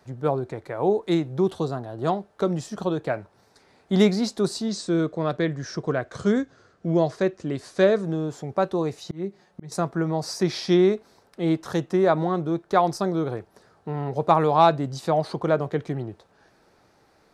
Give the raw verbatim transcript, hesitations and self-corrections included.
du beurre de cacao et d'autres ingrédients comme du sucre de canne. Il existe aussi ce qu'on appelle du chocolat cru, où en fait les fèves ne sont pas torréfiées, mais simplement séchées et traitées à moins de quarante-cinq degrés. On reparlera des différents chocolats dans quelques minutes.